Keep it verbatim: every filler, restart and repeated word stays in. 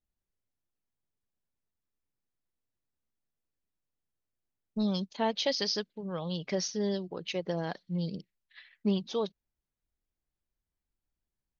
嗯，它确实是不容易，可是我觉得你你做